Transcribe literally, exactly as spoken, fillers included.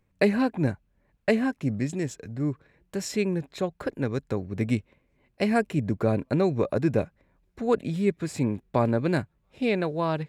ꯑꯩꯍꯥꯛꯅ ꯑꯩꯍꯥꯛꯀꯤ ꯕꯤꯖꯅꯦꯁ ꯑꯗꯨ ꯇꯁꯦꯡꯅ ꯆꯥꯎꯈꯠꯅꯕ ꯇꯧꯕꯗꯒꯤ ꯑꯩꯍꯥꯛꯀꯤ ꯗꯨꯀꯥꯟ ꯑꯅꯧꯕ ꯑꯗꯨꯗ ꯄꯣꯠ ꯌꯦꯞꯄꯁꯤꯡ ꯄꯥꯟꯅꯕꯅ ꯍꯦꯟꯅ ꯋꯥꯔꯦ ꯫